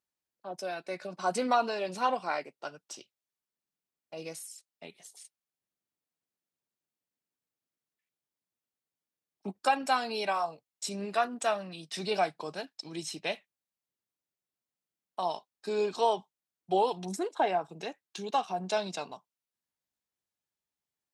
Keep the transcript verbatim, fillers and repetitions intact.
다져야 돼. 그럼 다진 마늘은 사러 가야겠다. 그치? 알겠어, 알겠어. 국간장이랑 진간장이 두 개가 있거든, 우리 집에. 어, 그거 뭐 무슨 차이야 근데? 둘 다 간장이잖아.